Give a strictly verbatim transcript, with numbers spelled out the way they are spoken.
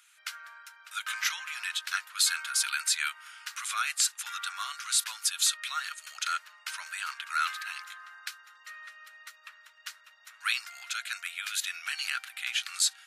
The control unit Aquacenter Silencio provides for the demand-responsive supply of water from the underground tank. Rainwater can be used in many applications